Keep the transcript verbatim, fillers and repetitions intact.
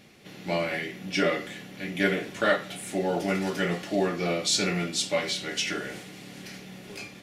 my jug and get it prepped for when we're going to pour the cinnamon spice mixture in.